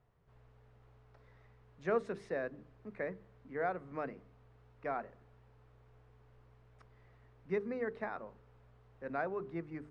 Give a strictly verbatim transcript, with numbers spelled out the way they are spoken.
Joseph said, okay, you're out of money. Got it. Give me your cattle, and I will give you